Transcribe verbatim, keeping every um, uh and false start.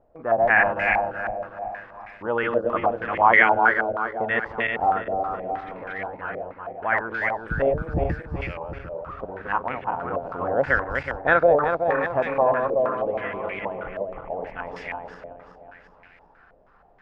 that has really wires in it. Uh, wires that one. And of course, headphones. Really nice.